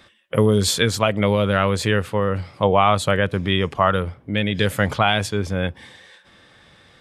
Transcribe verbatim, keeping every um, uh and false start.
It was, it's like no other. I was here for a while, so I got to be a part of many different classes, and